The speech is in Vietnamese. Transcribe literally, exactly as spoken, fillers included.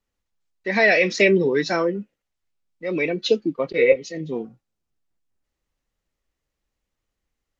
Thế hay là em xem rồi hay sao ấy? Nếu mấy năm trước thì có thể em xem rồi.